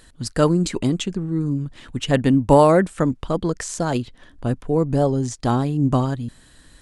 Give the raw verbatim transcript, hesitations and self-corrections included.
was going to enter the room which had been barred from public sight by poor Bella's dying body.